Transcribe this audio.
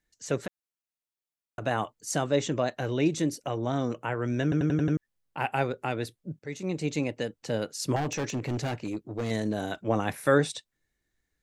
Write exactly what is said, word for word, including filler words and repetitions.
So about salvation by allegiance alone, I remember I, I, I was preaching and teaching at the to small church in Kentucky when uh, when I first